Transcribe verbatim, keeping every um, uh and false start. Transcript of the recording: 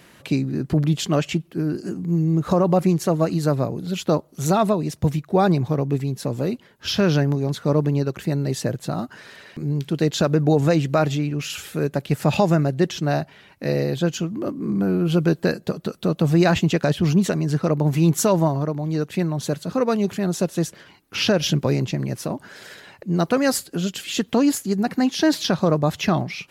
publiczności choroba wieńcowa i zawały. Zresztą zawał jest powikłaniem choroby wieńcowej, szerzej mówiąc choroby niedokrwiennej serca. Tutaj trzeba by było wejść bardziej już w takie fachowe, medyczne rzeczy, żeby te, to, to, to wyjaśnić, jaka jest różnica między chorobą wieńcową a chorobą niedokrwienną serca. Choroba niedokrwienna serca jest szerszym pojęciem nieco. Natomiast rzeczywiście to jest jednak najczęstsza choroba wciąż.